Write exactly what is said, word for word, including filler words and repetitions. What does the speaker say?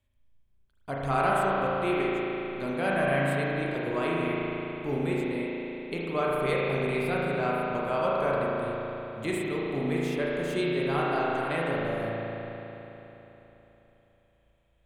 ਅਠਾਰਾਂ ਸੌ ਬੱਤੀ ਵਿੱਚ ਗੰਗਾ ਨਾਰਾਇਣ ਸਿੰਘ ਦੀ ਅਗਵਾਈ ਹੇਠ ਭੂਮਿਜ ਨੇ ਇੱਕ ਵਾਰ ਫਿਰ ਅੰਗਰੇਜ਼ਾਂ ਖ਼ਿਲਾਫ਼ ਬਗਾਵਤ ਕਰ ਦਿੱਤੀ, ਜਿਸ ਨੂੰ ਭੂਮਿਜ ਸ਼ਰਕਸ਼ੀ ਦੇ ਨਾਂ ਨਾਲ ਜਾਣਿਆ ਜਾਂਦਾ ਹੈ।